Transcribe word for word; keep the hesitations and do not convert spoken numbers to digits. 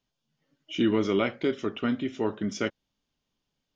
She was elected for twenty-four consecutive